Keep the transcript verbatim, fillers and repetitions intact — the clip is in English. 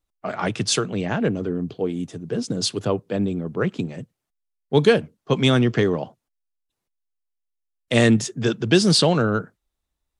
I, I could certainly add another employee to the business without bending or breaking it. Well, good. Put me on your payroll. And the, the business owner